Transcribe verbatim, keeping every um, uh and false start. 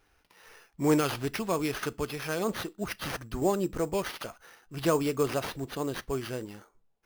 Młynarz wyczuwał jeszcze pocieszający uścisk dłoni proboszcza, widział jego zasmucone spojrzenie.